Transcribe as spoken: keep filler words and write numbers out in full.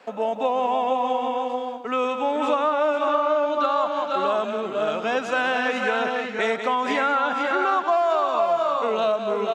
bonbon, le bon vendeur, l'amour réveille, et quand vient l'aurore, l'amour